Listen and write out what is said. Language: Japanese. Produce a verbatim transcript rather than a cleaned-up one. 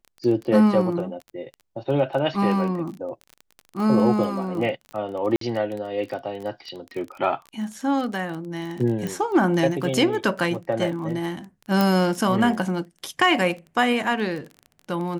ずっとやっちゃうことになって、まあ、それが正しければいいんだけど、多分多くの場合ね、あのオリジナルなやり方になってしまってるから、いや、そうだよね。ういや、ん、そうなんだよね。こうジムとか行もっってたいないもよね。ね、うん、そう、なんかね。その機会がいっぱいあると思うん